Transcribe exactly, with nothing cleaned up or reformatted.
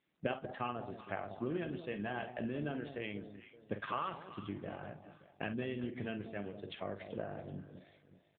that baton as it's passed, really understand that, and then understanding the cost to do that, and then you can understand what to charge for that. And